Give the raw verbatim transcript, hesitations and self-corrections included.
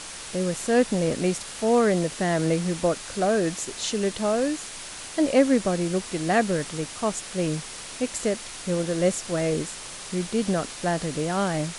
There were certainly at least four in the family who bought clothes at Shillitoe's, and everybody looked elaborately costly, except Hilda Lessways, who did not flatter the eye.